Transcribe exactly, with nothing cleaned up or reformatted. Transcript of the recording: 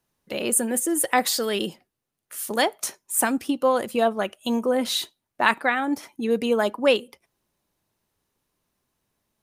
days. And this is actually flipped. Some people, if you have like English background, you would be like, wait,